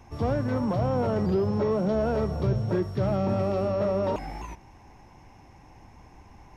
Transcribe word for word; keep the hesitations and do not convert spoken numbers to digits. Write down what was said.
फरमान मोहब्बत का।